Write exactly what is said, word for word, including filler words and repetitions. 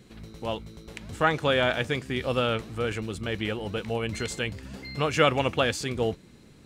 Well, frankly, I, I think the other version was maybe a little bit more interesting. I'm not sure I'd want to play a single